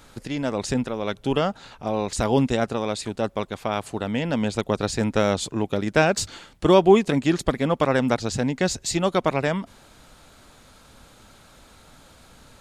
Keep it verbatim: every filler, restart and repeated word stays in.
Trina del Centre de Lectura, el segon teatre de la ciutat pel que fa a aforament, a més de quatre-centes localitats, però avui, tranquils, perquè no parlarem d'arts escèniques, sinó que parlarem